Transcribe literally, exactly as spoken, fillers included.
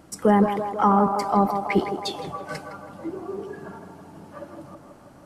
scraped out of the page.